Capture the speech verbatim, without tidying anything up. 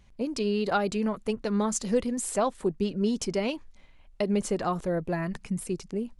"Indeed, I do not think that Master Hood himself would beat me today," admitted Arthur à Bland conceitedly.